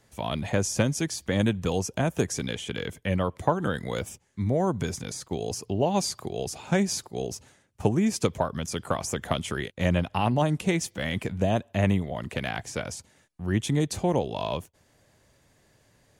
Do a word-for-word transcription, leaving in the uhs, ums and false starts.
Fund has since expanded Bill's ethics initiative and are partnering with more business schools, law schools, high schools, police departments across the country, and an online case bank that anyone can access, reaching a total of